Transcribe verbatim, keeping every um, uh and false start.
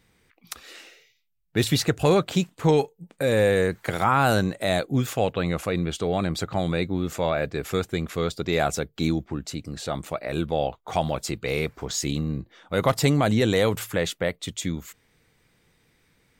Hvis vi skal prøve at kigge på øh, graden af udfordringer for investorerne, så kommer man ikke ud for, at uh, first thing first, og det er altså geopolitikken, som for alvor kommer tilbage på scenen. Og jeg kan godt tænke mig lige at lave et flashback til tyve